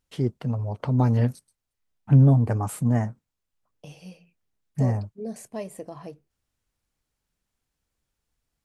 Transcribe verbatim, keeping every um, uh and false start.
ティーってのもたまに飲んでますね。えーと、どええ。んなスパイスが入っ